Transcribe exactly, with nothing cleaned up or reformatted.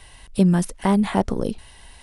It must end happily.